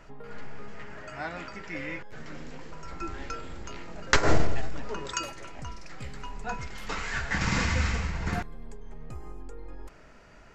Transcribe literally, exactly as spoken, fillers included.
किती